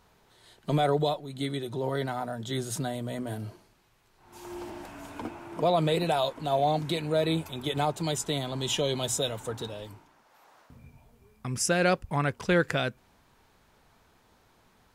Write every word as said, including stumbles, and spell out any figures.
No matter what, we give you the glory and honor. In Jesus' name, amen. Well, I made it out. Now while I'm getting ready and getting out to my stand, let me show you my setup for today. I'm set up on a clear cut